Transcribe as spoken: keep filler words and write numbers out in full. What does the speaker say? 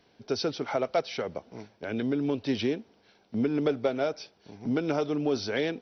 تسلسل حلقات الشعبه، يعني من المنتجين، من الملبنات، من هذو الموزعين،